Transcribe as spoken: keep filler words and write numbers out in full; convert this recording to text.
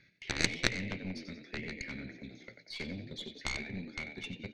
Gleiche Änderungsanträge kamen von der Fraktion der Sozialdemokratischen Partei.